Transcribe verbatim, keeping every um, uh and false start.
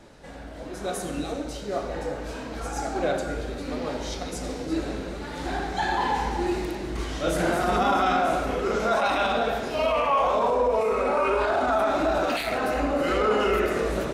Warum ist das so laut hier, Alter? Das ist ja unerträglich. Ich mach mal eine Scheiße aus. Was ist das?